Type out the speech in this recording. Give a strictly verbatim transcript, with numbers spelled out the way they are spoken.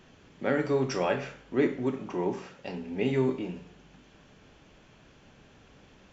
Marigold Drive Redwood Grove and Mayo Inn